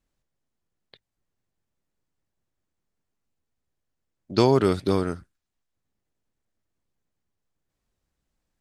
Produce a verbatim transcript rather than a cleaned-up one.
Doğru, doğru.